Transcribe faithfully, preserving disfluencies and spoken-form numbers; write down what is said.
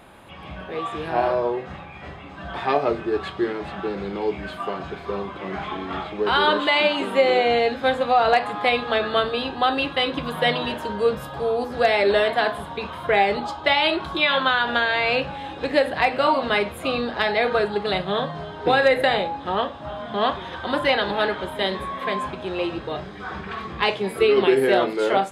Crazy, huh? How how has the experience been in all these francophone countries? Where Amazing! First of all, I'd like to thank my mommy. Mommy, thank you for sending me to good schools where I learned how to speak French. Thank you, mama. Because I go with my team and everybody's looking like, huh? What are they saying? Huh? Huh? I'm not saying I'm one hundred percent French speaking lady, but I can save myself. Trust